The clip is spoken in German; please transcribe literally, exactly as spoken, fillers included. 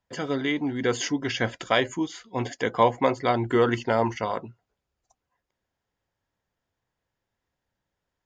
Weitere Läden wie das Schuhgeschäft Dreifuß und der Kaufmannsladen Görlich nahmen Schaden.